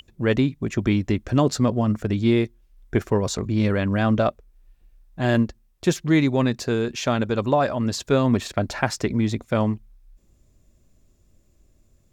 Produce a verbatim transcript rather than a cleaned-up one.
ready, which will be the penultimate one for the year before our sort of year-end roundup. And just really wanted to shine a bit of light on this film, which is a fantastic music film.